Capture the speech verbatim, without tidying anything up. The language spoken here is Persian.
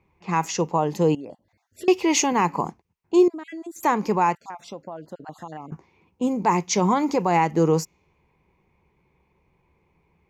کفش و پالتوییه. فکرشو نکن. این من نیستم که باید کفش و پالتو بخرم. این بچه هان که باید درست